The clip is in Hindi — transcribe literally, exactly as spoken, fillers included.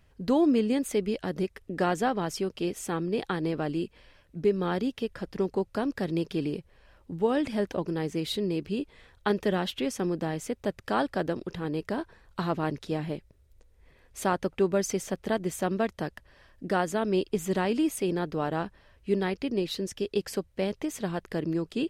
दो मिलियन से भी अधिक गाजा वासियों के सामने आने वाली बीमारी के खतरों को कम करने के लिए वर्ल्ड हेल्थ ऑर्गेनाइजेशन ने भी अंतर्राष्ट्रीय समुदाय से तत्काल कदम उठाने का आह्वान किया है। सात अक्टूबर से सत्रह दिसंबर तक गाजा में इजरायली सेना द्वारा यूनाइटेड नेशंस के एक सौ पैंतीस राहत कर्मियों की